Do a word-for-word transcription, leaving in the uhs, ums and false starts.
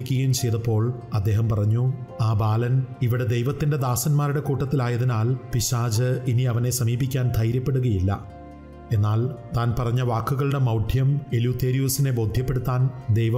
ുകയും ചെയ്തപ്പോൾ അദ്ദേഹം പറഞ്ഞു, ആ ബാലൻ ഇവിടെ ദൈവത്തിന്റെ ദാസന്മാരുടെ കൂട്ടത്തിലായതിനാൽ പിശാച് ഇനി അവനെ സമീപിക്കാൻ ധൈര്യപ്പെടുകയില്ല. എന്നാൽ താൻ പറഞ്ഞ വാക്കുകളുടെ മൗഢ്യം എലൂത്തേരിയൂസിനെ ബോധ്യപ്പെടുത്താൻ ദൈവം